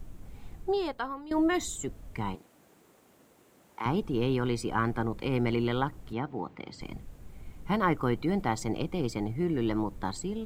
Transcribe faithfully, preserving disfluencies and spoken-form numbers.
Mie tahon miun mössykkäin. Äiti ei olisi antanut Eemelille lakkia vuoteeseen. Hän aikoi työntää sen eteisen hyllylle, mutta silti